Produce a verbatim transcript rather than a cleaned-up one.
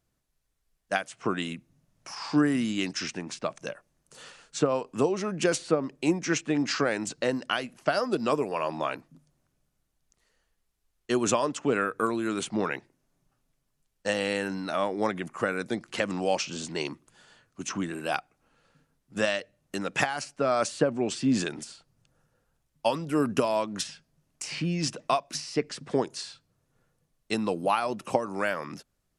That's pretty, pretty interesting stuff there. So those are just some interesting trends. And I found another one online. It was on Twitter earlier this morning. And I don't want to give credit. I think Kevin Walsh is his name who tweeted it out. That in the past uh, several seasons, underdogs teased up six points in the wild card round